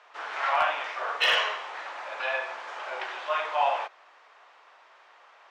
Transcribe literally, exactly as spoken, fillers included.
Trying it first. And then it was just like calling.